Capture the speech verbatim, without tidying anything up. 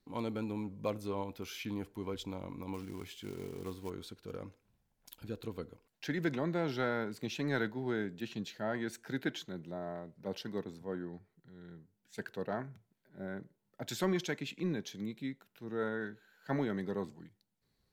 One będą bardzo też silnie wpływać na, na możliwość rozwoju sektora wiatrowego. Czyli wygląda, że zniesienie reguły dziesięć H jest krytyczne dla dalszego rozwoju sektora. A czy są jeszcze jakieś inne czynniki, które hamują jego rozwój?